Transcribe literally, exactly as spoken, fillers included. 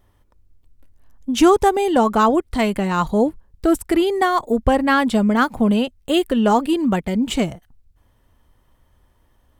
જો તમે log out થઈ ગયા હોવ તો સ્ક્રીનના ઉપરના જમણા ખૂણે એક લૉગિન બટન છે.